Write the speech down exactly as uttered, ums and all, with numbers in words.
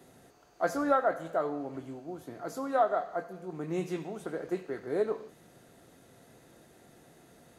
အစိုးရကဒီတာဝန်ကိုမယူဘူးဆိုရင်အစိုးရကအတူတူမနေခြင်းဘူးဆိုတဲ့အတိတ်ပဲပဲလို့